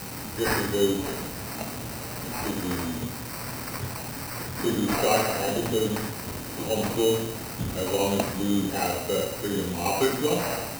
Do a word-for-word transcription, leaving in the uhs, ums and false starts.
This is a this is this is start editing on good as long as we have that freedom option.